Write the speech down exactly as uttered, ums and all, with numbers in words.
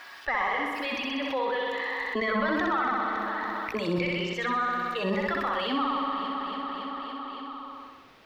Parents മീറ്റിംഗിന് പോകൽ നിർബന്ധമാണോ? നിന്റെ ടീച്ചർമാർ എന്തൊക്കെ പറയുമോ?